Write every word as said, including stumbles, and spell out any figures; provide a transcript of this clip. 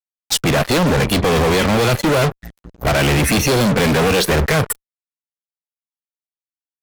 aspiración del equipo de gobierno de la ciudad para el edificio de emprendedores del C A P.